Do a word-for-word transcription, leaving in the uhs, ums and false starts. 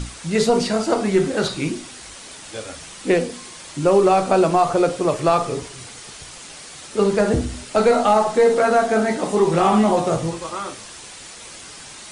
जिस वक्त शाह साहब ने ये बहस की कि लौला का लमा खलक़तुल अफ़लाक, तो कहते अगर आपके पैदा करने का प्रोग्राम ना होता तो